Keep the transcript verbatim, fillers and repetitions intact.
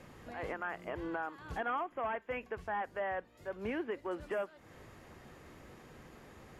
And I and um, and also I think the fact that the music was just